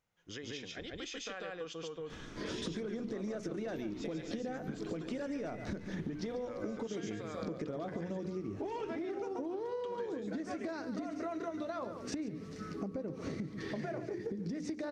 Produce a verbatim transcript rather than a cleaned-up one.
женщин. Они посчитали, что... Sugiero oyente Elías Riari, cualquiera, cualquiera día, les llevo un copete, porque trabajo en una botillería. ¡Oh! Jessica, Ron, Ron, Ron Dorado. Sí, Ampero. Ampero. Jessica